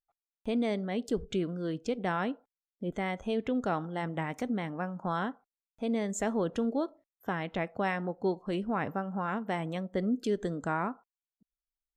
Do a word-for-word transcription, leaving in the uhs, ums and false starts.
Thế nên mấy chục triệu người chết đói. Người ta theo Trung Cộng làm đại cách mạng văn hóa. Thế nên xã hội Trung Quốc phải trải qua một cuộc hủy hoại văn hóa và nhân tính chưa từng có.